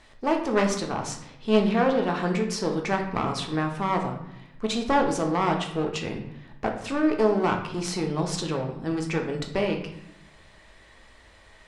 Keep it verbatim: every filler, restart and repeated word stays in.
Like the rest of us, he inherited a hundred silver drachmas from our father, which he thought was a large fortune, but through ill luck he soon lost it all and was driven to beg.